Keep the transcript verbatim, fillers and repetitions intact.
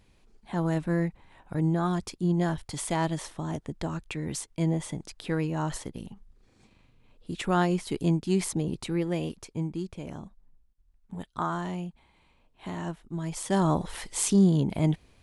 however, are not enough to satisfy the doctor's innocent curiosity. He tries to induce me to relate in detail what I have myself seen and